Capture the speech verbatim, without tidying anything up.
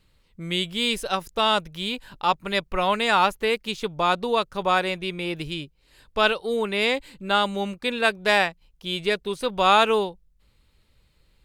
मिगी इस हफ्तांत गी अपने परौह्‌नें आस्तै किश बाद्धू अखबारें दी मेद ही, पर हून एह् नामुमकन लगदा ऐ की जे तुस बाह्‌र ओ।